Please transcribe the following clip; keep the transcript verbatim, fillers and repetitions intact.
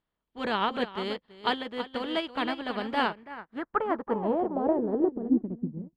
ஒரு ஆபத்து அல்லது தொல்லை கனவுல வந்தா எப்படி அதுக்கு நேர்மாறா நல்ல பலன் கிடைக்குது?